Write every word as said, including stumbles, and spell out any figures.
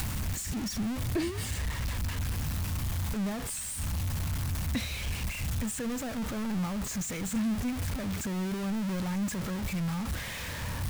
Excuse me. That's as soon as I opened my mouth to say something, like the little one of the lines of it came out.